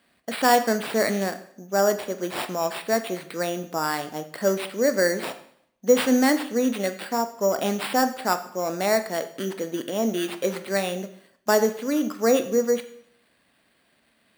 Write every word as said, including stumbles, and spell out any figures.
Aside from certain uh, relatively small stretches drained by uh, coast rivers, this immense region of tropical and subtropical America east of the Andes is drained by the three great rivers